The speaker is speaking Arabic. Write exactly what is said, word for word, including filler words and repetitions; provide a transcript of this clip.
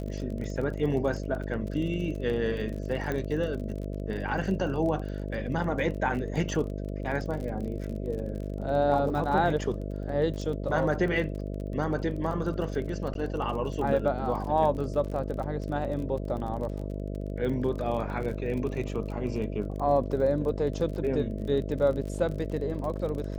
مش مش ثبات ايمو بس، لا كان في آه، زي حاجه كده بت... آه، عارف انت اللي هو آه، مهما بعدت عن هيد شوت، في حاجه اسمها يعني في ال- آه، آه، ما انا بتحط الهيد عارف. شوت، هيد شوت مهما اه تبعد مهما تب... مهما تضرب في الجسم هتلاقي طلع على راسه ب- هيبقى لوحده اه كده. بالظبط، هتبقى حاجه اسمها انبوت، انا اعرفها. انبوت او حاجه كده، انبوت هيد شوت، حاجه زي كده. اه بتبقى انبوت هيد شوت، ام بتبقى بتثبت الايم اكتر وبتخلي